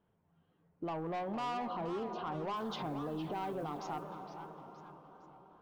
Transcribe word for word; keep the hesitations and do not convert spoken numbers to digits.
流浪貓喺柴灣祥利街嘅垃圾